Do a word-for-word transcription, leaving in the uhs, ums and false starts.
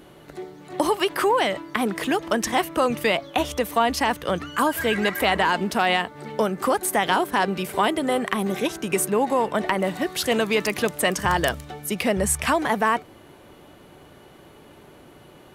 Oh, wie cool! Ein Club und Treffpunkt für echte Freundschaft und aufregende Pferdeabenteuer. Und kurz darauf haben die Freundinnen ein richtiges Logo und eine hübsch renovierte Clubzentrale. Sie können es kaum erwarten,